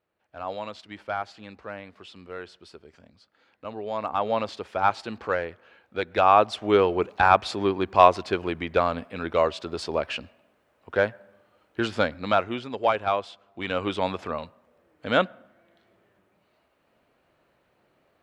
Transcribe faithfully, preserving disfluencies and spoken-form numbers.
And I want us to be fasting and praying for some very specific things. Number one, I want us to fast and pray that God's will would absolutely, positively be done in regards to this election. Okay? Here's the thing. No matter who's in the White House, we know who's on the throne. Amen?